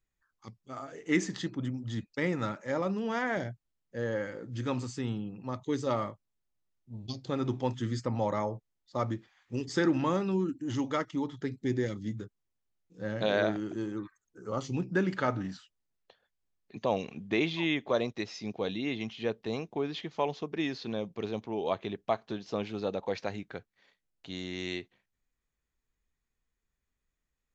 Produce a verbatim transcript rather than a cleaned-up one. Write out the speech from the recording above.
A- a- Esse tipo de, de pena, ela não é, é, digamos assim, uma coisa bacana do ponto de vista moral, sabe? Um ser humano julgar que outro tem que perder a vida, né? É, Eu, eu, eu acho muito delicado isso. então, desde quarenta e cinco ali, a gente já tem coisas que falam sobre isso, né? Por exemplo, aquele Pacto de São José da Costa Rica, que